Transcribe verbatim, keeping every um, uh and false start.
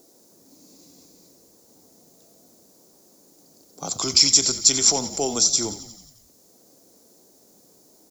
Отключить этот телефон полностью.